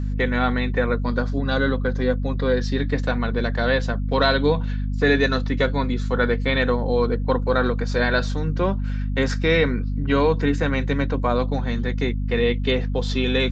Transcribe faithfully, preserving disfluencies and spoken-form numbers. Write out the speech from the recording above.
Que nuevamente, recontra funable lo que estoy a punto de decir, que está mal de la cabeza. Por algo se le diagnostica con disforia de género o de corporal, lo que sea. El asunto es que yo tristemente me he topado con gente que cree que es posible